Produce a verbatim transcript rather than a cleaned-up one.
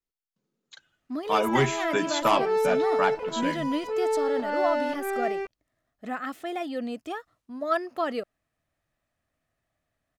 I wish they'd stop that practicing. मेरो नृत्य चरणहरू अभ्यास गरे र आफैलाई यो नृत्य मन पर्यो।